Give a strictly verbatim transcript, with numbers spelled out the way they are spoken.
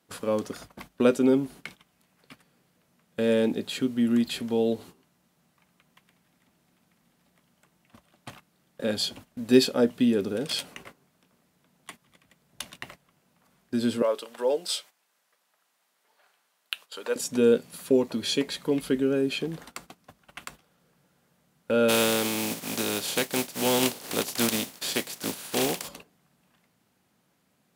of router Platinum, and it should be reachable as this I P address. This is router Bronze. So that's the four two six configuration. Um, the second one, let's do the six two four.